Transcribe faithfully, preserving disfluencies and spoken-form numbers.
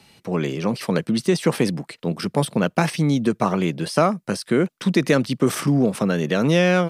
pour les gens qui font de la publicité sur Facebook. Donc je pense qu'on n'a pas fini de parler de ça parce que tout était un petit peu flou en fin d'année dernière.